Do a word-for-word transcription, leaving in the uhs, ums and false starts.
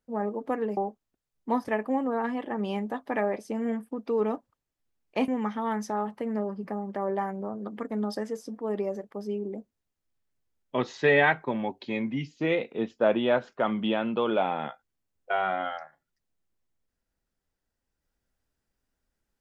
o algo por el estilo, mostrar como nuevas herramientas para ver si en un futuro es como más avanzados tecnológicamente hablando, ¿no? Porque no sé si eso podría ser posible. O sea, como quien dice, estarías cambiando la, la,